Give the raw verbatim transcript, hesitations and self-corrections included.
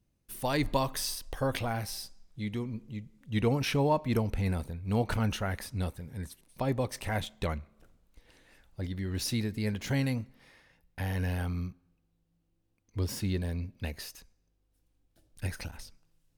Five bucks per class. You don't you you don't show up, you don't pay nothing. No contracts, nothing. And it's five bucks cash, done. I'll give you a receipt at the end of training, and um, we'll see you then next next class.